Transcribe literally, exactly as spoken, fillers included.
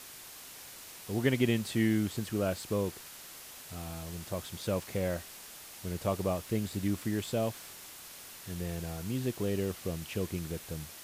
But we're going to get into, since we last spoke, uh, we're going to talk some self-care. We're going to talk about things to do for yourself. And then uh, music later from Choking Victim.